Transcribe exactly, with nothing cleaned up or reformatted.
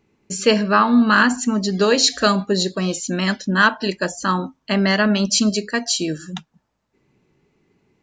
Reservar um máximo de dois campos de conhecimento na aplicação é meramente indicativo.